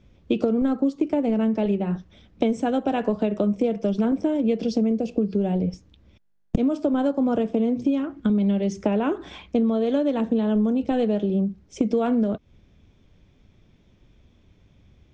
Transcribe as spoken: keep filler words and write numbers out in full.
y con una acústica de gran calidad, pensado para acoger conciertos, danza y otros eventos culturales. Hemos tomado como referencia, a menor escala, el modelo de la Filarmónica de Berlín, situando